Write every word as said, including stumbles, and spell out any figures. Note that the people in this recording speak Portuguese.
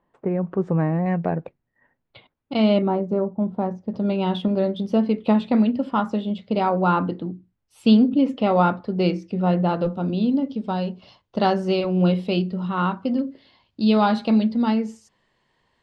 tempos, né, Bárbara? É, mas eu confesso que eu também acho um grande desafio, porque eu acho que é muito fácil a gente criar o hábito simples, que é o hábito desse que vai dar dopamina, que vai trazer um efeito rápido, e eu acho que é muito mais